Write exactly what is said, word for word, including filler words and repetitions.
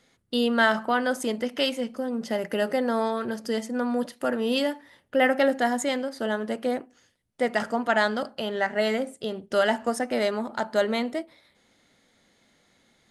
Y más cuando sientes que dices, cónchale, creo que no, no estoy haciendo mucho por mi vida. Claro que lo estás haciendo, solamente que te estás comparando en las redes y en todas las cosas que vemos actualmente